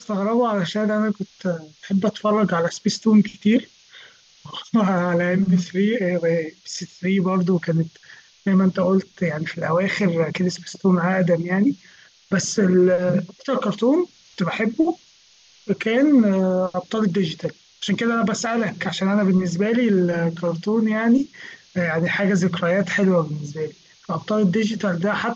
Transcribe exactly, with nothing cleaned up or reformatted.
مستغربة علشان أنا كنت بحب أتفرج على سبيستون كتير على ام بي ثلاثة بي سي ثلاثة برضو كانت زي ما أنت قلت يعني في الأواخر كده سبيستون أقدم يعني. بس ال- أكتر كرتون كنت بحبه كان آه، أبطال الديجيتال. عشان كده أنا بسألك عشان أنا بالنسبة لي الكرتون يعني يعني حاجة ذكريات حلوة بالنسبة لي. فأبطال الديجيتال ده حتى